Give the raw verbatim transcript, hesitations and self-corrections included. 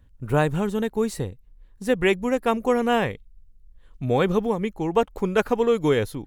ড্ৰাইভাৰজনে কৈছে যে ব্ৰেকবোৰে কাম কৰা নাই। মই ভাবো আমি ক'ৰবাত খুন্দা খাবলৈ গৈ আছো।